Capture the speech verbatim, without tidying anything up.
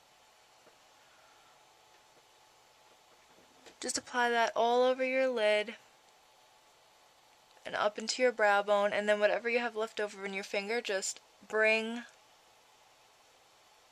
Just apply that all over your lid and up into your brow bone, and then whatever you have left over in your finger, just bring